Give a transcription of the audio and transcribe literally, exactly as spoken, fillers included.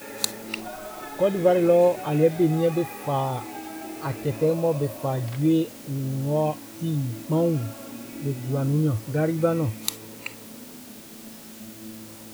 Côte d'Ivoire lo ale beni be fa akete mo be fa due ngo ti pon le guanunyo garibano